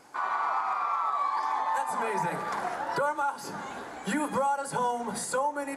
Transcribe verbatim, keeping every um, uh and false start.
That's amazing. Dormouse, you've brought us home so many